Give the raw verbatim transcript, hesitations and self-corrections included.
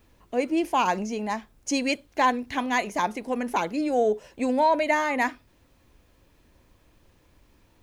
เอ้ยพี่ฝากจริงๆนะชีวิตการทำงานอีกสามสิบคนมันฝากที่อยู่อยู่โง่ไม่ได้นะ